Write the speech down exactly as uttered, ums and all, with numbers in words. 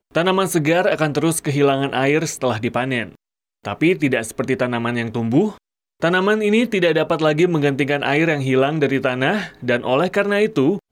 Tanaman segar akan terus kehilangan air setelah dipanen. Tapi tidak seperti tanaman yang tumbuh, tanaman ini tidak dapat lagi menggantikan air yang hilang dari tanah, dan oleh karena itu,